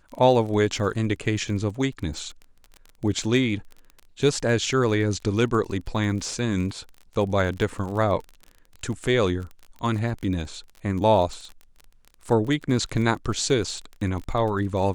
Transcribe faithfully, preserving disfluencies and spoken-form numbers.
all of which are indications of weakness, which lead, just as surely as deliberately planned sins, though by a different route, to failure, unhappiness, and loss. For weakness cannot persist in a power-evolved